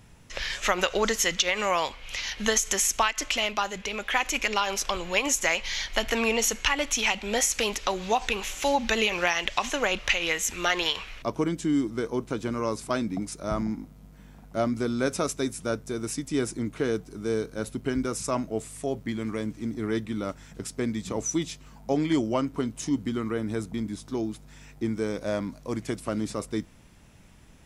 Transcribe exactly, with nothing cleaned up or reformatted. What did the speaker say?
From the Auditor General. This despite a claim by the Democratic Alliance on Wednesday that the municipality had misspent a whopping four billion rand of the ratepayers' money. According to the Auditor General's findings, um, um, the letter states that uh, the city has incurred the uh, stupendous sum of four billion rand in irregular expenditure, of which only one point two billion rand has been disclosed in the um, audited financial statement.